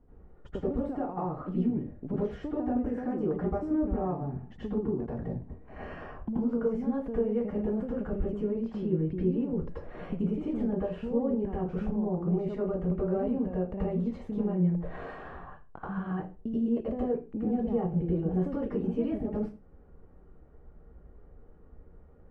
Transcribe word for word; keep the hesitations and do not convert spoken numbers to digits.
что просто ах, Юль, вот что там происходило, крепостное право, что было тогда? Музыка восемнадцатого века – это настолько противоречивый период, и действительно дошло не так уж много, мы еще об этом поговорим, это трагический момент. А, и это необъятный период, настолько интересный, там